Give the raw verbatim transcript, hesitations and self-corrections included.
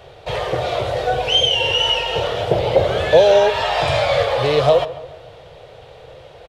Og vi har